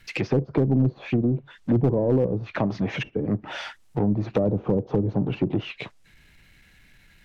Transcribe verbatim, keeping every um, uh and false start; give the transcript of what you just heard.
Die Gesetzgebung ist viel liberaler, also ich kann das nicht verstehen, warum diese beiden Fahrzeuge so unterschiedlich